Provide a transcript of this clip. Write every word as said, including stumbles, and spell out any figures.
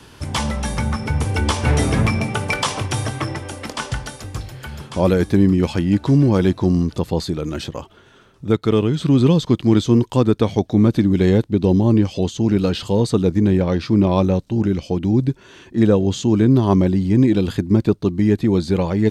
علاء التميمي يحييكم وإليكم تفاصيل النشرة. ذكر رئيس الوزراء سكوت موريسون قادة حكومات الولايات بضمان حصول الأشخاص الذين يعيشون على طول الحدود إلى وصول عملي إلى الخدمات الطبية والزراعية